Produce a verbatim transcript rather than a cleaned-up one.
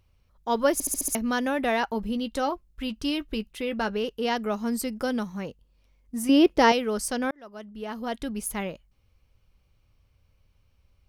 অৱশ্যে ৰেহমানৰ দ্বাৰা অভিনীত প্ৰীতিৰ পিতৃৰ বাবে এয়া গ্ৰহণযোগ্য নহয়, যিয়ে তাই ৰোছনৰ লগত বিয়া হোৱাটো বিচাৰে।